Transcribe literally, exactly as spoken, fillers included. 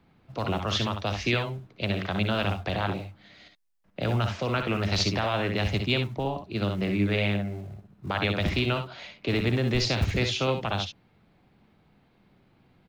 por la próxima actuación en el Camino de los Perales. Es una zona que lo necesitaba desde hace tiempo y donde viven varios vecinos que dependen de ese acceso para